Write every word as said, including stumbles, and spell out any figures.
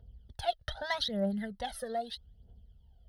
Take pleasure in her desolation.